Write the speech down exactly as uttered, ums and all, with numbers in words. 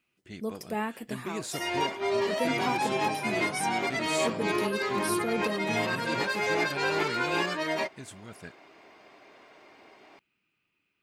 people looked back at the house, but then pocketed the keys, opened the gate, and strode down the path. It's worth it.